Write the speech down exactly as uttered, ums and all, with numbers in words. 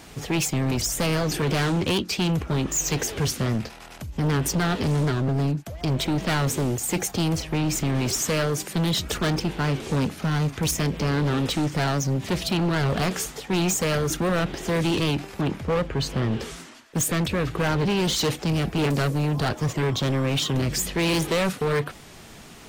three series sales were down eighteen point six percent. And that's not an anomaly. In two thousand sixteen, three series sales finished twenty-five point five percent down on two thousand fifteen, while X three sales were up thirty-eight point four percent. The center of gravity is shifting at B M W. The third generation X three is therefore